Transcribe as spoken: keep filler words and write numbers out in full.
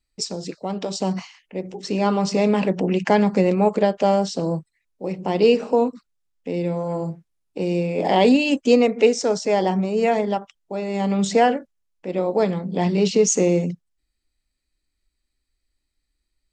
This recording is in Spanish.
eso, si cuántos, a- repu- sigamos, si hay más republicanos que demócratas o, o es parejo, pero eh, ahí tienen peso, o sea, las medidas él las puede anunciar, pero bueno, las leyes se